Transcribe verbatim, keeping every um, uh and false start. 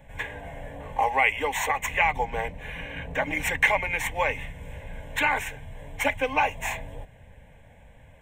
All right, yo, Santiago, man. That means they're coming this way. Johnson, check the lights.